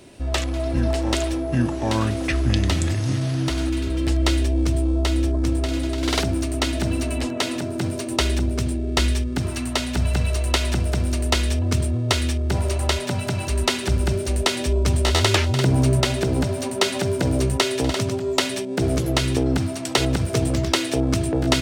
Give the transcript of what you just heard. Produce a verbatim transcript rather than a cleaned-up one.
You are, you are dreaming.